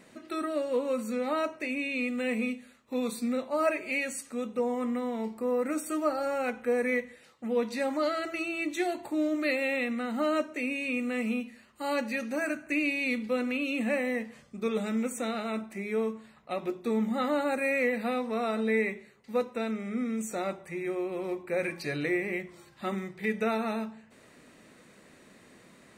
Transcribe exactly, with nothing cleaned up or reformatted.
तो रोज आती नहीं, हुस्न और इश्क दोनों को रुसवा करे। वो जवानी जो खून में नहाती नहीं, आज धरती बनी है दुल्हन साथियों, अब तुम्हारे हवाले वतन साथियों, कर चले हम फिदा।